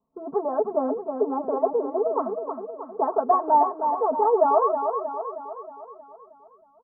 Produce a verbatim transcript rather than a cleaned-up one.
一不留神，竟然得了第一呀！小伙伴们要加油！